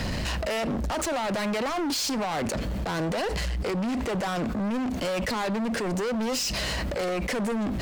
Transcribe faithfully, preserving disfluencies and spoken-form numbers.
E, atalardan gelen bir şey vardı bende. E, büyük dedemin e, kalbini kırdığı bir e, kadın